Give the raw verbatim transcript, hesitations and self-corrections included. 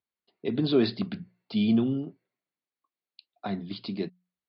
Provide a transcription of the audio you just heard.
Ebenso ist die Bedienung ein wichtiger